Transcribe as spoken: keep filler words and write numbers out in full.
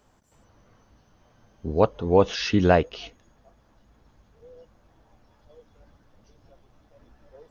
What was she like?